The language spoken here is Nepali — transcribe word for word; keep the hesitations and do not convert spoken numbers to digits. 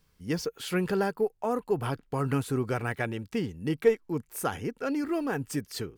यस शृङ्खलाको अर्को भाग पढ्न सुरु गर्नाका निम्ति निकै उत्साहित अनि रोमाञ्चित छु!